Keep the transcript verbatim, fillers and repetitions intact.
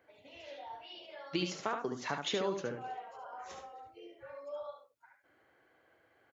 These families have children.